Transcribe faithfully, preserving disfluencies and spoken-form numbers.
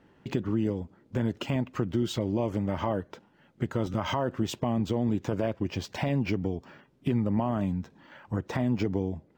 make it real, then it can't produce a love in the heart, because the heart responds only to that which is tangible in the mind, or tangible